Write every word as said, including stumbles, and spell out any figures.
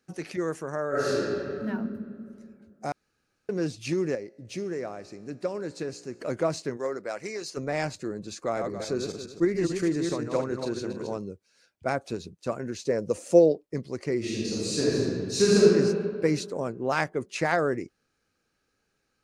the cure for heresy. No. Uh, is Juda Judaizing. The Donatist that Augustine wrote about. He is the master in describing okay. schisms. Read his treatise on Donatism, on the baptism, to understand the full implications of schism. Schism is based on lack of charity.